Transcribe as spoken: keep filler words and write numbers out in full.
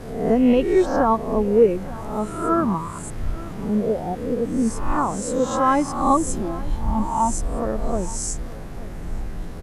Then make yourself a wig of fur moss and walk to this palace which lies close here and ask for a place.